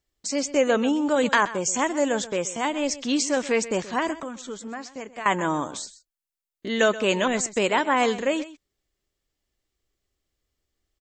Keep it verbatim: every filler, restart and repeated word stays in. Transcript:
este domingo y, a pesar de los pesares, quiso festejar con sus más cercanos. Lo que no esperaba el rey